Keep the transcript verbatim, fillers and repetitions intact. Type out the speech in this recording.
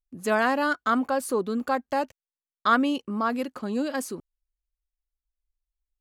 जळारां आमकां सोदून काडटात, आमी मागीर खंयूय आसूं.